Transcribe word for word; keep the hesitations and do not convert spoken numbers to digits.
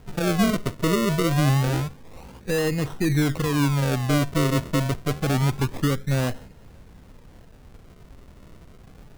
Але знаєте, коли йде війна на сході України, де Росія безпосередньо причетна,